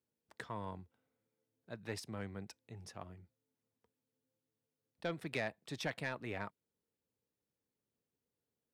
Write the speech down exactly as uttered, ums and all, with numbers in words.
calm at this moment in time. Don't forget to check out the app